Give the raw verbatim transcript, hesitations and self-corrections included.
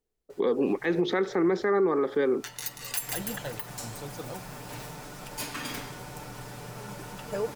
عايز مسلسل مثلا ولا فيلم؟ اي حاجه، مسلسل او